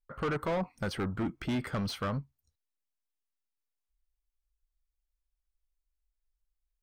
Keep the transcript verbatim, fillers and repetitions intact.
protocol. That's where bootp comes from.